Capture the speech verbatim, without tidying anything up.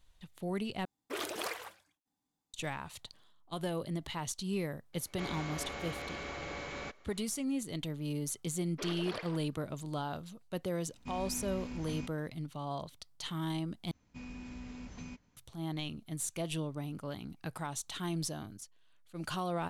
forty episodes draft, although in the past year, it's been almost fifty. Producing these interviews is indeed a labor of love, but there is also labor involved, time and planning and schedule wrangling across time zones, from Colorado